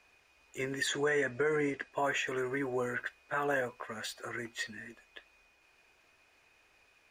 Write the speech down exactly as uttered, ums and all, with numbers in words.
In this way a buried, partially reworked paleocrust originated.